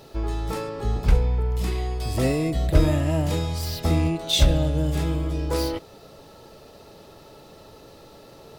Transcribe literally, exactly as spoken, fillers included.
They grasp each other's